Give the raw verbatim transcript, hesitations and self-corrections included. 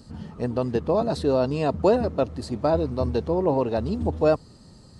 en donde toda la ciudadanía pueda participar, en donde todos los organismos puedan